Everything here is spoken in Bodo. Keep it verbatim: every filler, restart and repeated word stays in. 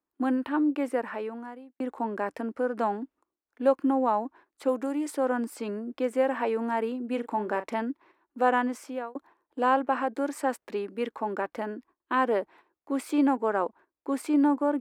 मोनथाम गेजेर हायुंआरि बिरखं गाथोनफोर दं, लखनऊआव चौधुरी चरण सिं गेजेर हायुंआरि बिरखं गाथोन, वाराणसीआव लाल बाहादुर शास्त्री बिरखं गाथोन आरो कुशीनगरआव कुशीनगर